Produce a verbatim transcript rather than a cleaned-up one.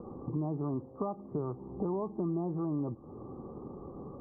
measuring structure, they're also measuring the